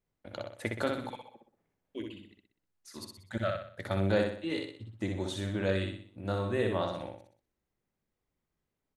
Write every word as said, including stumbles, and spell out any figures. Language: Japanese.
なんか、せっかくこう、そうそう、行くなって考えて、いってんご周ぐらいなので、まあ、その、